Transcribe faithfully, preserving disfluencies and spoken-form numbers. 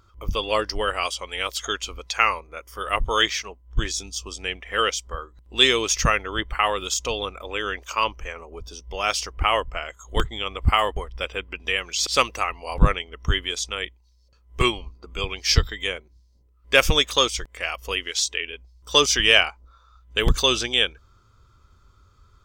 of the large warehouse on the outskirts of a town that for operational reasons was named Harrisburg. Leo was trying to repower the stolen Illyrian comm panel with his blaster power pack, working on the power port that had been damaged sometime while running the previous night. Boom! The building shook again. Definitely closer, Cap, Flavius stated. Closer, yeah. They were closing in.